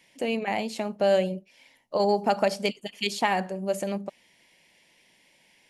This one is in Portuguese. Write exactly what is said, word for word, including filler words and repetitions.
e mais champanhe. Ou o pacote deles é fechado, você não pode.